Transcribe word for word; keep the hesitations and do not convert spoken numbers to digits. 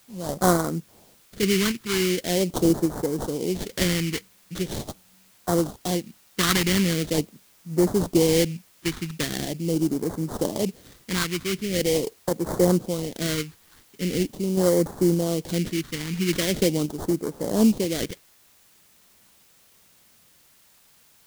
Right. Um, so we went through all of Chase's socials, and just, I was, I got it in there, I was like, this is good, this is bad, maybe do this instead. And I was looking at it at the standpoint of an eighteen-year-old female country fan who was also once a super fan, so like,